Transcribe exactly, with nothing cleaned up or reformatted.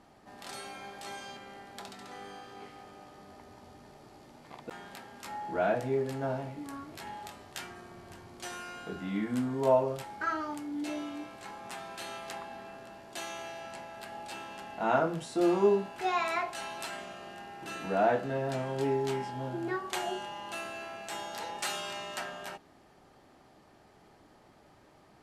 Right here tonight, with you all on me. I'm so glad right now is mine. No.